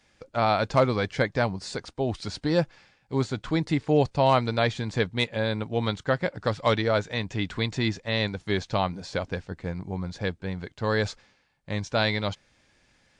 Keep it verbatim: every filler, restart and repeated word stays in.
Uh, a total they tracked down with six balls to spare. It was the twenty-fourth time the nations have met in women's cricket across O D Is and T twenties, and the first time the South African women's have been victorious. And staying in Australia,